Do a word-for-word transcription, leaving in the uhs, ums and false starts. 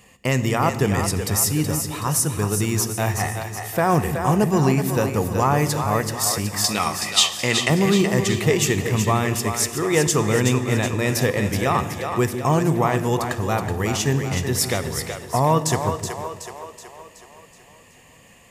and the optimism to see the possibilities ahead, founded on a belief that the wise heart seeks knowledge. And Emory Education combines experiential learning in Atlanta and beyond with unrivaled collaboration and discovery, all to